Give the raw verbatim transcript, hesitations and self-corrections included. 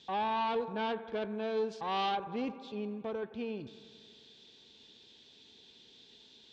All nut kernels are rich in protein.